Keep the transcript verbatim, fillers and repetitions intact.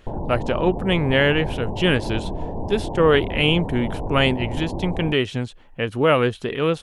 Like the opening narratives of Genesis, this story aimed to explain existing conditions as well as to illustrate